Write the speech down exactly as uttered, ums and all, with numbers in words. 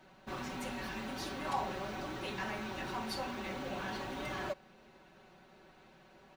จริงๆนะคะยังคิดไม่ออกเลยว่าต้องติดอะไรมีแต่คำชมอยู่ในหัว